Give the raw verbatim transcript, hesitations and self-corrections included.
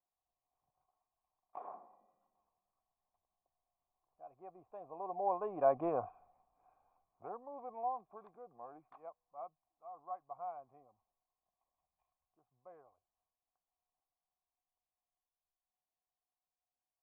Got to give these things a little more lead, I guess. They're moving along pretty good, Marty. Yep, I, I was right behind him. Just barely.